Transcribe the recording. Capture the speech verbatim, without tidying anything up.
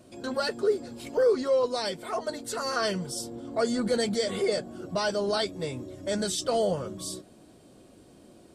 directly through your life. How many times are you going to get hit by the lightning and the storms?